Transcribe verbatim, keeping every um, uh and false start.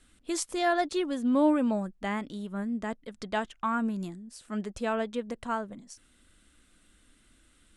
His theology was more remote than even that of the Dutch Arminians from the theology of the Calvinists.